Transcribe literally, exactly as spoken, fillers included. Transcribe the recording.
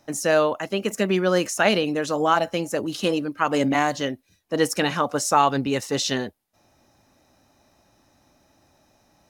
And so I think it's going to be really exciting. There's a lot of things that we can't even probably imagine that it's going to help us solve and be efficient.